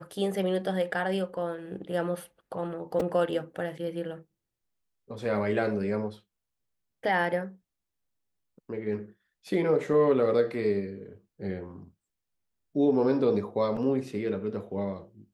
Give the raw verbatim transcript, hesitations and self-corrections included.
quince minutos de cardio con, digamos, como con coreo, por así decirlo. O sea, bailando, digamos. Claro. Muy bien. Sí, no, yo la verdad que eh, hubo un momento donde jugaba muy seguido la pelota, jugaba